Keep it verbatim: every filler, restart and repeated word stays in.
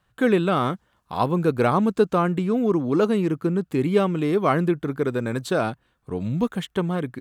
மக்கள் எல்லாம் அவங்க கிராமத்த தாண்டியும் ஒரு உலகம் இருக்குன்னு தெரியாமலே வாழ்ந்துட்டு இருக்கறத நெனச்சா ரொம்ப கஷ்டமா இருக்கு.